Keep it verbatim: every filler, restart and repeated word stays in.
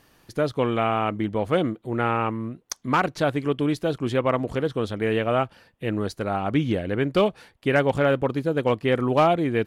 Con la Bilbao Fem, una marcha cicloturista exclusiva para mujeres con salida y llegada en nuestra villa. El evento quiere acoger a deportistas de cualquier lugar y de